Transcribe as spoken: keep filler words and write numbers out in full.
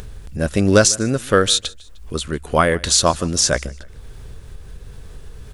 Nothing less than the first was required to soften the second.